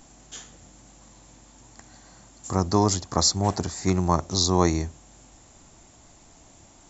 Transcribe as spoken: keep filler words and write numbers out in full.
продолжить просмотр фильма зои